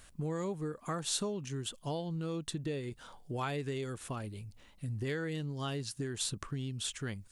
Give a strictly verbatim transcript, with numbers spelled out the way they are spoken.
Moreover, our soldiers all know today why they are fighting, and therein lies their supreme strength.